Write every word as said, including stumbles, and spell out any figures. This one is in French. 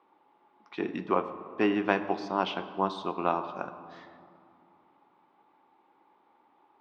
qu'ils doivent payer vingt pour cent à chaque mois sur leur, euh,